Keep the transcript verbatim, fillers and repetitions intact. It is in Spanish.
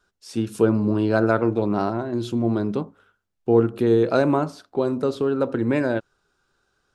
Sí, fue muy galardonada en su momento, porque además cuenta sobre la primera